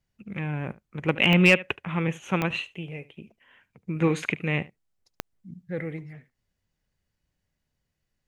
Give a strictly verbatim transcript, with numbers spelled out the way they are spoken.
अ, मतलब अहमियत हमें समझती है कि दोस्त कितने जरूरी है।